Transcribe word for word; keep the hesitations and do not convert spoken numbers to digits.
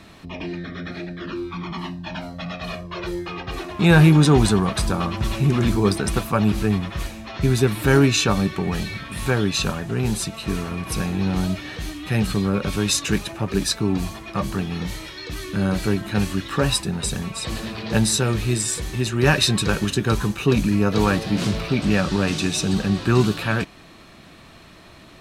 You know, he was always a rock star. He really was. That's the funny thing. He was a very shy boy, very shy, very insecure, I would say, you know, and came from a, a very strict public school upbringing, uh, very kind of repressed in a sense. And so his his reaction to that was to go completely the other way, to be completely outrageous and, and build a character.